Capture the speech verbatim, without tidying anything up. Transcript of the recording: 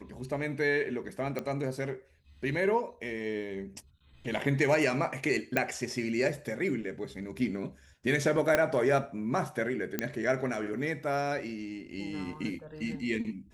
porque justamente lo que estaban tratando es hacer, primero, eh, que la gente vaya más, es que la accesibilidad es terrible, pues, en Uquí, ¿no? Y en esa época era todavía más terrible, tenías que llegar con avioneta y, y, No, es y, y- terrible. y en,